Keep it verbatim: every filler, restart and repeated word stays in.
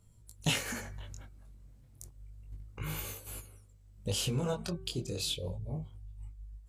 で暇な時でしょ。